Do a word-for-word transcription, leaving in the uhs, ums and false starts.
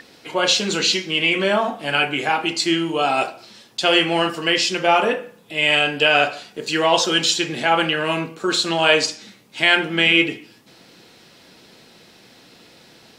Questions, or shoot me an email, and I'd be happy to uh, tell you more information about it. And uh, if you're also interested in having your own personalized handmade